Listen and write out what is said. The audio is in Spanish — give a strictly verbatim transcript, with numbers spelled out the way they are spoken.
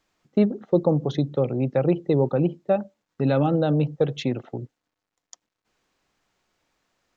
Steve fue compositor, guitarrista y vocalista de la banda míster Cheerful.